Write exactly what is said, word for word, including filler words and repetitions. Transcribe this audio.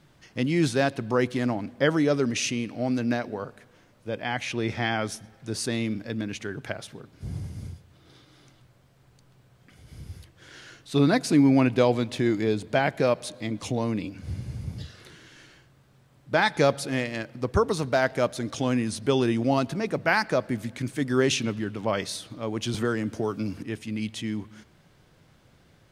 and use that to break in on every other machine on the network that actually has the same administrator password. So the next thing we want to delve into is backups and cloning. Backups, and the purpose of backups and cloning is ability, one, to make a backup of your configuration of your device, uh, which is very important if you need to